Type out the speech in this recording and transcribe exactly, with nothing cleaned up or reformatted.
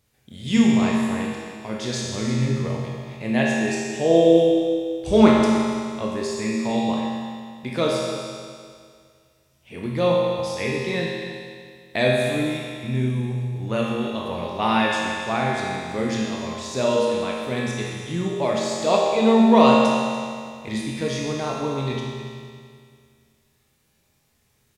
You, my friend, are just learning and growing. And that's this whole point of this thing called life. Because, here we go, I'll say it again. Every new level of our lives requires a new version of ourselves. And my friends, if you are stuck in a rut, it is because you are not willing to